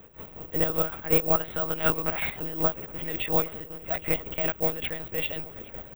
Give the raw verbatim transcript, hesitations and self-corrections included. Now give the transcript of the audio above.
Nova, I didn't want to sell the Nova, but I have been left with no choice. I can't, can't afford the transmission.